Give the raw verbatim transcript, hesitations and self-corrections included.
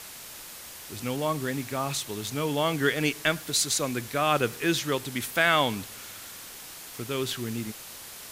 There's no longer any gospel. There's no longer any emphasis on the God of Israel to be found for those who are needing